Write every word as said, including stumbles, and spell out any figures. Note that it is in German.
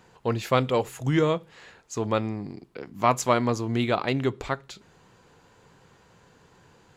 Und ich fand auch früher, so man war zwar immer so mega eingepackt,